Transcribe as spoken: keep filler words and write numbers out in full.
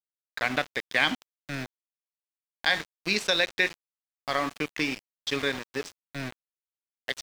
conduct a camp. Mm. And we selected around fifty children in this. Mm.